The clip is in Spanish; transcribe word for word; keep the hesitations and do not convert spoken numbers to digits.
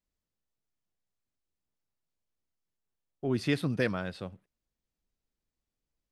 Uy, sí es un tema eso.